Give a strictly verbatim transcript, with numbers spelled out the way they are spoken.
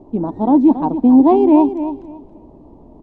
بمخرج حرف غيره.